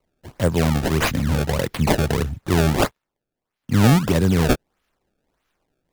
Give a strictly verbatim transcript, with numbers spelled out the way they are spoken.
everyone is listening here that I consider girls. You know, you get into it.